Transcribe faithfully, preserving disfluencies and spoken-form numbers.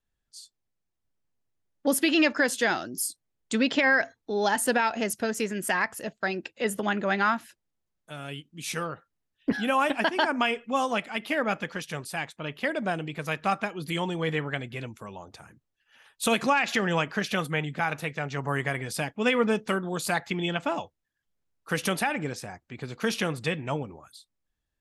Well, speaking of Chris Jones, do we care less about his postseason sacks if Frank is the one going off? Uh, sure. You know, I, I think I might, well, like I care about the Chris Jones sacks, but I cared about him because I thought that was the only way they were going to get him for a long time. So like last year when you're like, Chris Jones, man, you got to take down Joe Burrow, you got to get a sack. Well, they were the third worst sack team in the N F L. Chris Jones had to get a sack because if Chris Jones did, no one was.